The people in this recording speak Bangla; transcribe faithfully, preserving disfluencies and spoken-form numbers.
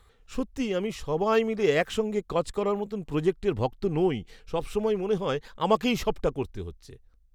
সত্যিই আমি সবাই মিলে একসঙ্গে কাজ করার মতো প্রজেক্টের ভক্ত নই। সবসময় মনে হয় আমাকেই সবটা করতে হচ্ছে।